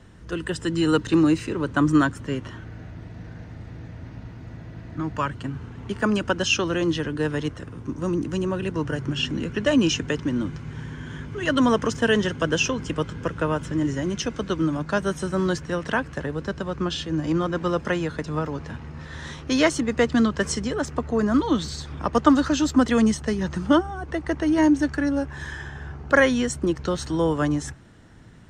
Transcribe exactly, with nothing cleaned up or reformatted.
Только что делала прямой эфир, вот там знак стоит. No parking. И ко мне подошел рейнджер и говорит, вы, вы не могли бы убрать машину? Я говорю, дай мне еще пять минут. Ну, я думала, просто рейнджер подошел, типа, тут парковаться нельзя. Ничего подобного. Оказывается, за мной стоял трактор, и вот эта вот машина. Им надо было проехать в ворота. И я себе пять минут отсидела спокойно, ну, а потом выхожу, смотрю, они стоят. А, так это я им закрыла проезд. Никто слова не сказал.